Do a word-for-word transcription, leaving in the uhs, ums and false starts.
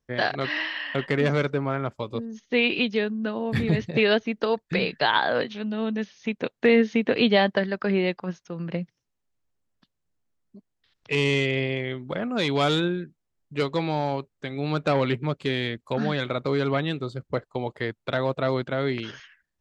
Eh, no, no querías verte mal en la foto. Sí, y yo no, mi vestido así todo pegado, yo no necesito, necesito, y ya entonces lo cogí de costumbre. Eh, bueno, igual yo como tengo un metabolismo que como y al rato voy al baño, entonces pues como que trago, trago y trago y